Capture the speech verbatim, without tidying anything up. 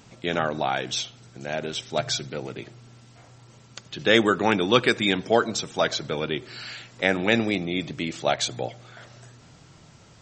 in our lives, and that is flexibility. Today we're going to look at the importance of flexibility and when we need to be flexible.